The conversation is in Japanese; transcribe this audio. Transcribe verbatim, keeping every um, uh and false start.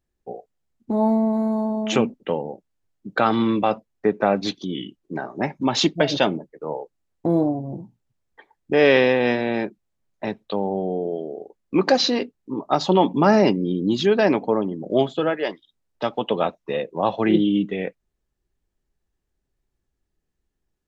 おちょっー、と頑張ってた時期なのね。まあ失敗しちゃうんだけど。おー、で、えっと、昔、あ、その前ににじゅう代の頃にもオーストラリアに行ったことがあって、ワーホうん、リで。